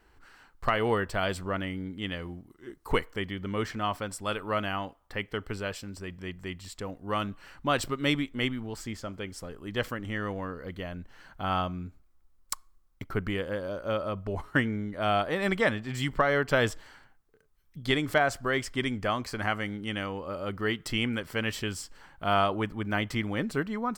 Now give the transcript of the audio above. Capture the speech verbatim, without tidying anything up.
prioritize running, you know, quick. They do the motion offense, let it run out, take their possessions. They they they just don't run much. But maybe maybe we'll see something slightly different here, or again, um, it could be a a, a boring. Uh, and, and again, did you prioritize getting fast breaks, getting dunks, and having, you know, a, a great team that finishes uh, with with nineteen wins, or do you want